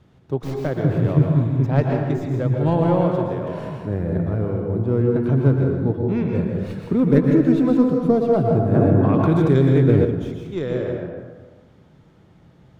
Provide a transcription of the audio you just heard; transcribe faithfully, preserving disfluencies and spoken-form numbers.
독식가려시요. 잘 듣겠습니다. 고마워요. 좋네요. 네, 아유, 먼저 일단 감사드리고. 음. 네. 그리고 맥주 드시면서 독서하시면 안 되나요? 아, 그래도 되는데, 네. 취기에